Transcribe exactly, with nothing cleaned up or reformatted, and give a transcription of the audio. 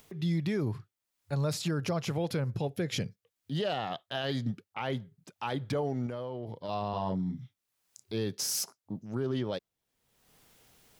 do you do? Unless you're John Travolta in Pulp Fiction. Yeah, I I I don't know. Um, it's really like